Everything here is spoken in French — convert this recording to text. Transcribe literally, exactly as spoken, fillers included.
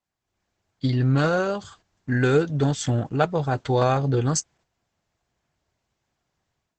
Il meurt le dans son laboratoire de l'institut.